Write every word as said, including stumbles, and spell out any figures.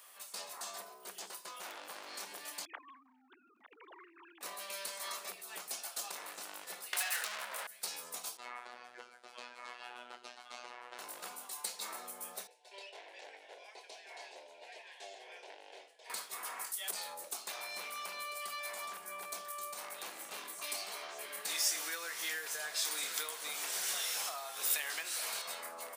D C Wheeler here is actually building uh, the theremin.